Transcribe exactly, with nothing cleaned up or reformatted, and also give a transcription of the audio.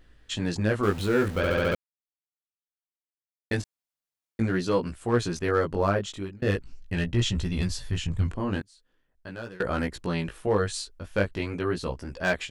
is never observed by and the resultant forces, they are obliged to admit, in addition to the insufficient components, another unexplained force affecting the resultant action.